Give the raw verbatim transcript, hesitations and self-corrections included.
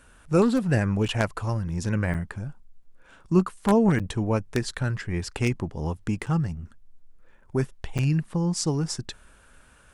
Those of them which have colonies in America look forward to what this country is capable of becoming, with painful solicitude.